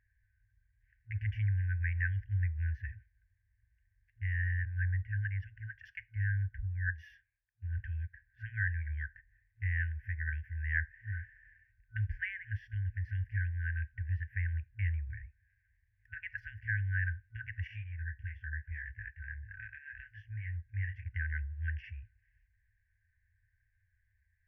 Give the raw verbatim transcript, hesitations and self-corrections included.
and continue on my way now with only one sale. And my mentality is, okay, let's just get down towards Montauk, somewhere in New York, and we'll figure it out from there. Right. I'm planning a stop in South Carolina to visit family anyway. I'll get to South Carolina, I'll get the sheet either replaced or repaired at that time. I'll just man, manage to get down here with one sheet.